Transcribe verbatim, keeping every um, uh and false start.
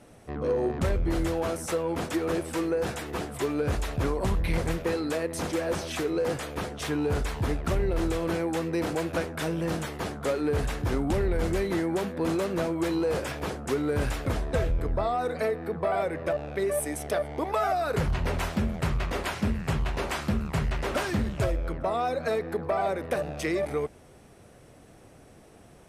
Oh baby, you are so beautiful, full. You're okay until let's just chill, chill. నీ కళ్ళలోనే ఉంది మొంత కళ్ళ, కళ్ళ. నీ ఒళ్ళ వెయ్యి వంపులో నవ్విల్ల, విల్ల. एक बार एक बार टप्पे से स्टेप मार. एक बार एक बार तंजे रो.